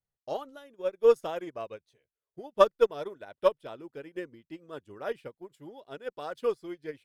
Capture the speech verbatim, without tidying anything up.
Online વર્ગો સારી બાબત છે. હું ફક્ત મારું લેપટોપ ચાલુ કરીને મીટિંગમાં જોડાઈ શકું છું અને પાછો સૂઈ જઈ શકું.